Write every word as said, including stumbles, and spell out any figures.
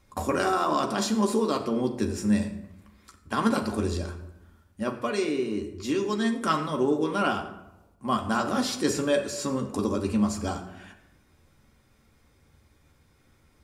これは私もそうだと思ってですね、ダメだとこれじゃ。やっぱりじゅうごねんかんの老後なら、まあ流して住め、住むことができますが、